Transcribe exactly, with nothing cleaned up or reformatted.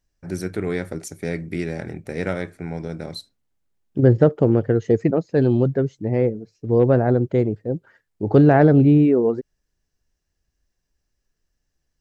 حد ذاته رؤية فلسفية كبيرة. يعني انت ايه رأيك في الموضوع ده اصلا؟ بالظبط، هما كانوا شايفين اصلا الموت ده مش نهايه، بس بوابه لعالم تاني، فاهم؟ وكل عالم ليه وظيفه.